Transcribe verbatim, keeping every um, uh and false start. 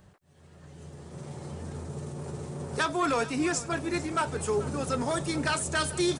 Jawohl, Leute, hier ist mal wieder die Muppet Show mit unserem heutigen Gast, das Steve.